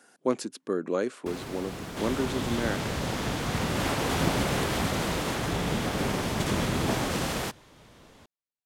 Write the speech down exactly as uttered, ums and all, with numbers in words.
Once its bird life was one of the wonders of America.